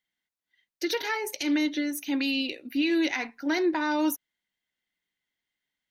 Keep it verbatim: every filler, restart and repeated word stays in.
Digitized images can be viewed at Glenbow's